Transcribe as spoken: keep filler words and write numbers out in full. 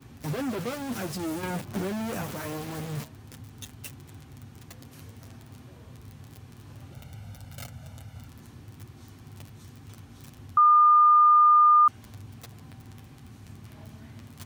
daban-daban a jere wani a bayan wani.